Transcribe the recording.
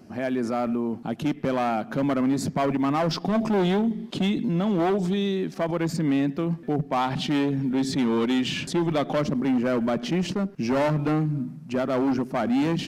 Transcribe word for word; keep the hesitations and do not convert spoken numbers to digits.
realizado aqui pela Câmara Municipal de Manaus concluiu que não houve favorecimento por parte dos senhores Silvio da Costa Bringel Batista, Jordan de Araújo Farias